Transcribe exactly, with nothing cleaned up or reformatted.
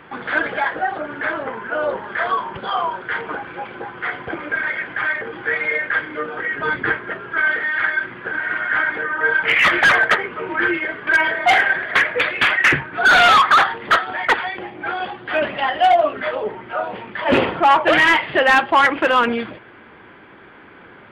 Cropping that to that part and put it on you.